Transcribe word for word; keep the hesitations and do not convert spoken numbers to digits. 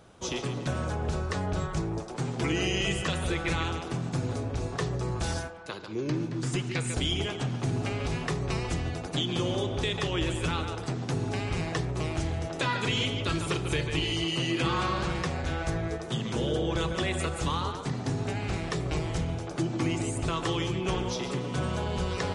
Blízka se grad, tad muzika svira i note boje zrak, tad ritam srce bira i mora plesat svak u blistavoj noći.